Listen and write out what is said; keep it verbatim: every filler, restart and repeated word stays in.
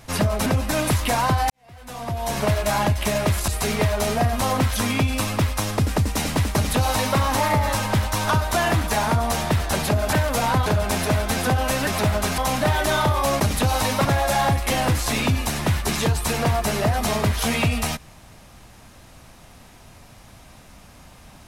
Turn to the sky and all that I can is the yellow lemon tree. I'm turning my head up and down, I'm turning around, turning, turning, turning, and turning on down on. I'm turning my head, I can see it's just another lemon tree.